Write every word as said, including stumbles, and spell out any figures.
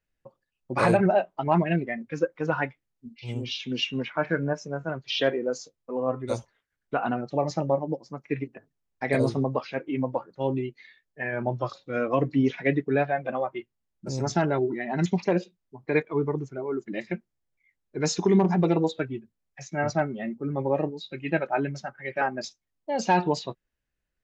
وبحلل طيب. بقى انواع معينه من- يعني كذا كذا حاجه، مش مم. مش مش مش حاشر نفسي مثلا في الشرقي بس، في الغربي بس. صح. لا، انا يعتبر مثلا بعرف اطبخ اصناف كتير جدا. حاجه مثلا طيب. مطبخ شرقي، مطبخ ايطالي، آه، مطبخ آه، غربي، الحاجات دي كلها فاهم بنوع فيها. بس مم. مثلا لو يعني انا مش محترف محترف قوي برضو في الاول وفي الاخر، بس كل مره بحب اجرب وصفه جديده. بحس ان انا مثلا يعني كل ما بجرب وصفه جديده بتعلم مثلا حاجه فيها عن نفسي. آه، ساعات وصفه